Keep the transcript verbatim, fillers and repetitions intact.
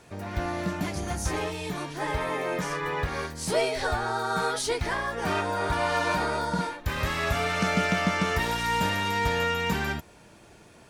Back to that same old place, sweet home Chicago.